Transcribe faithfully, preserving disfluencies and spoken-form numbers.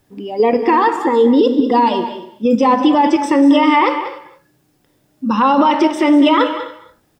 दिया। लड़का, सैनिक, गाय, ये जातिवाचक संज्ञा है। भाववाचक संज्ञा